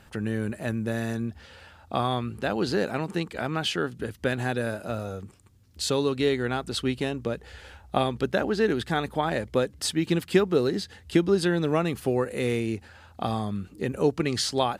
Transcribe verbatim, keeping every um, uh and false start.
afternoon. And then um, that was it. I don't think, I'm not sure if, if Ben had a, a solo gig or not this weekend, but um, but that was it. It was kind of quiet. But speaking of Killbillies, Killbillies are in the running for a um, an opening slot